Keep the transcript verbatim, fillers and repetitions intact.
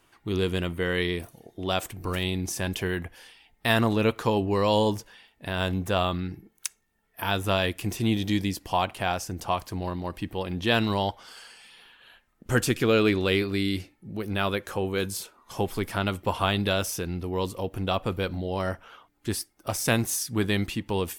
We live in a very left brain centered analytical world. And um, as I continue to do these podcasts and talk to more and more people in general, particularly lately, now that COVID's hopefully kind of behind us and the world's opened up a bit more, just a sense within people of